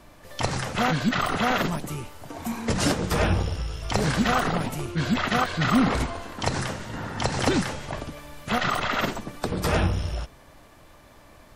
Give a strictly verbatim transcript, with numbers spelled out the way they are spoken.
Mati. Mati.